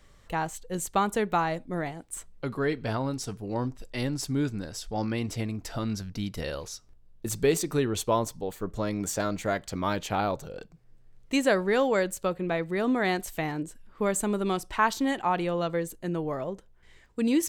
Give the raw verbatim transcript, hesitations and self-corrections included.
Cast is sponsored by Marantz. A great balance of warmth and smoothness while maintaining tons of details. It's basically responsible for playing the soundtrack to my childhood. These are real words spoken by real Marantz fans who are some of the most passionate audio lovers in the world. When you